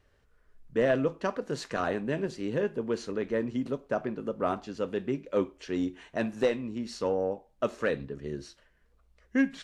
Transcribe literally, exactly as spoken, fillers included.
Bear looked up at the sky, and then as he heard the whistle again, he looked up into the branches of a big oak tree, and then he saw a friend of his. "It's